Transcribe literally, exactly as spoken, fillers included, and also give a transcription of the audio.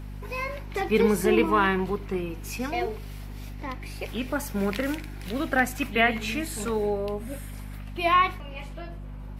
Теперь мы заливаем вот этим. И посмотрим. Будут расти пять часов. пять.